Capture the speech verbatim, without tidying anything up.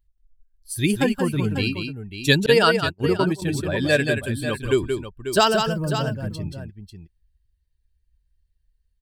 శ్రీహరికోట నుండి చంద్రయాన్ మూడవ మిషన్ బయలుదేరడం చూసినప్పుడు చాలా చాలా అనిపించింది.